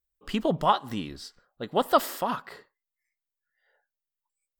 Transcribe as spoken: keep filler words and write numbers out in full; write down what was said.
People bought these. Like, what the fuck?